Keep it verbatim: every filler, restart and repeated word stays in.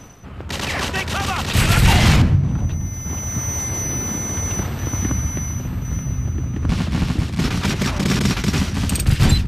Take cover!